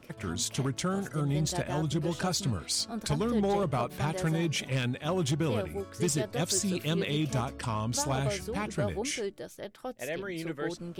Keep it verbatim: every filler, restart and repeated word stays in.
factors to return earnings to eligible customers. To learn more about patronage and eligibility, visit f c m a dot com slash patronage. At Emory University